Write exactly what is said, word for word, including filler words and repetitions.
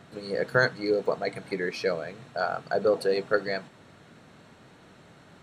me a current view of what my computer is showing. Um, I built a program